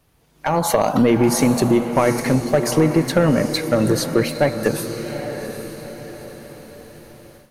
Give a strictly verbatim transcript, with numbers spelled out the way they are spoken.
Alpha may be seen to be quite complexly determined from this perspective.